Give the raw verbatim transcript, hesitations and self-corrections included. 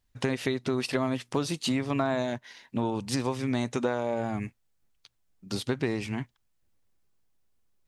tem um efeito extremamente positivo na, no desenvolvimento da, dos bebês, né?